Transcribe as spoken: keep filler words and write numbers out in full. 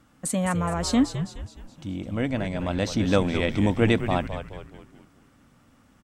အစင်ရမှာပါရှင်ဒီ American နိုင်ငံမှာလက်ရှိလုံနေတဲ့ Democratic Party